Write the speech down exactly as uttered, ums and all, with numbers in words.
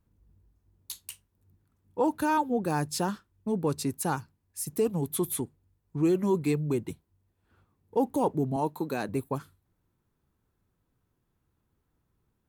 Oke anwụ ga-acha n'ụbọchị taa site n'ụtụtụ ruo n'oge mgbede. Oke okpomọkụ ga-adịkwa.